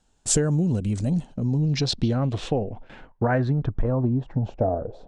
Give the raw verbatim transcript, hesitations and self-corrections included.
Fair moonlit evening, a moon just beyond the full, rising to pale the eastern stars.